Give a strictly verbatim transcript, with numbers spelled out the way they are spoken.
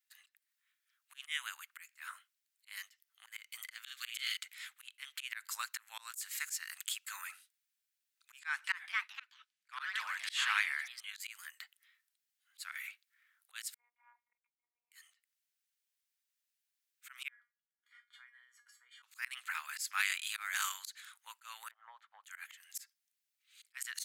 thing. We knew it would break down, and when it inevitably did, we emptied our collective wallets to fix it and keep going. We got Gondor, the Shire, New Zealand. Sorry, was and from here, China's spatial planning prowess via E R Ls will go in multiple directions. As it